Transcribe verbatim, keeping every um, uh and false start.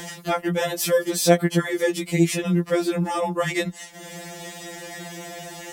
Doctor Bennett served as Secretary of Education under President Ronald Reagan.